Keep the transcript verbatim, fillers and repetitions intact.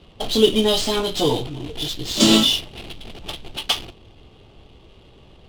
Absolutely no sound at all. Just this switch.